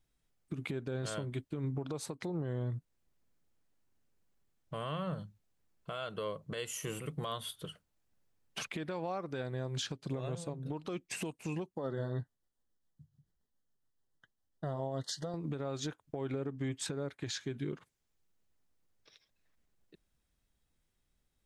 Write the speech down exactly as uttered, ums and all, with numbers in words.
Türkiye'de en son Ha. gittim. Burada satılmıyor yani. Ha. Ha doğru. beş yüzlük Monster. Türkiye'de vardı yani yanlış Var hatırlamıyorsam. mıydı? Burada üç yüz otuzluk var yani. Ha, o açıdan birazcık boyları büyütseler keşke diyorum.